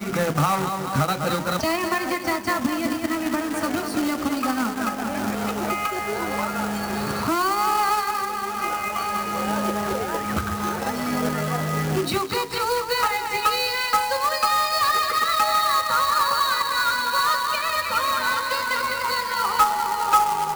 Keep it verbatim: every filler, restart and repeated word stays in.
भाव खड़ा करे ओकरा चाहे हमारे जो चाचा भैया जितना भी बड़ा सब लोग सुन लो कोई गाना हां जुग जुग